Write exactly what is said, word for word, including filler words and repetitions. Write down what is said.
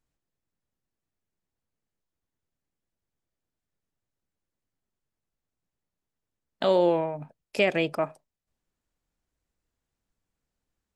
Oh, qué rico.